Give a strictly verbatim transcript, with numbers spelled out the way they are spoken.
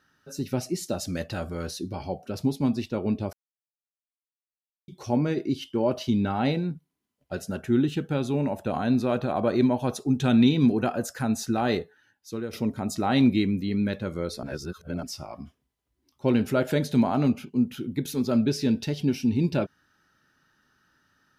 Was ist das Metaverse überhaupt? Was muss man sich darunter vorstellen? Wie komme ich dort hinein als natürliche Person auf der einen Seite, aber eben auch als Unternehmen oder als Kanzlei? Es soll ja schon Kanzleien geben, die im Metaverse eine Resonanz haben. Colin, vielleicht fängst du mal an und, und gibst uns ein bisschen technischen Hintergrund.